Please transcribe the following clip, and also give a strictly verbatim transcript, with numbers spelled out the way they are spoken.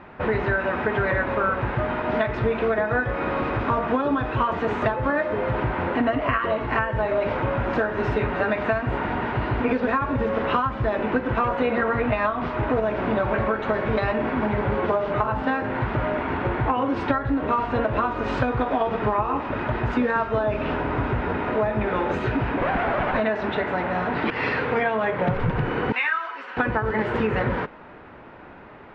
freezer or the refrigerator for next week or whatever, I'll boil my pasta separate and then add it as I like serve the soup. Does that make sense? Because what happens is the pasta, if you put the pasta in here right now, or like, you know, whatever towards the end when you boil the pasta, all the starch in the pasta and the pasta soak up all the broth, so you have like wet noodles. I know some chicks like that. We don't like those. Now is the fun part, we're gonna season.